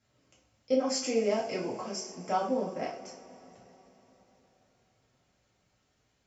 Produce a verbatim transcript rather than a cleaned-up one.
In Australia it would cost double that